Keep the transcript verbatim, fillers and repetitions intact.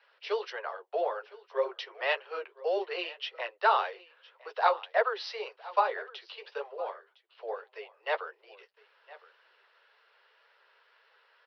Children are born, grow to manhood, old age, and die without ever seeing fire to keep them warm, for they never need it.